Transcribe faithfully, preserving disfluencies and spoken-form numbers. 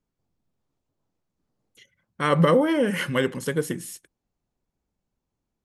Ah bah ouais, moi je pensais que c'est